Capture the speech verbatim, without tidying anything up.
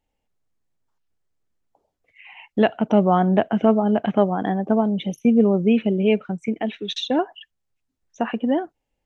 لا طبعا، لا طبعا، لا طبعا، انا طبعا مش هسيب الوظيفة اللي هي بخمسين الف في الشهر. صح كده.